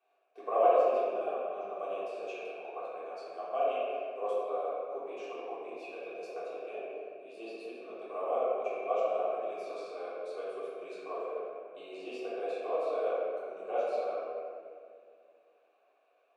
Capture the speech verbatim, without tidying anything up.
Ты права, действительно, нужно понять, зачем тебе покупать американские компании. Просто купить, чтобы купить, это не стратегия. И здесь действительно ты права, очень важно определиться с э, своим собственным риск-профилем. И здесь такая ситуация, как мне кажется,